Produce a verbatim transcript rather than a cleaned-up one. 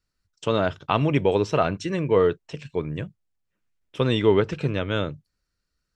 저는 아무리 먹어도 살 안 찌는 걸 택했거든요. 저는 이걸 왜 택했냐면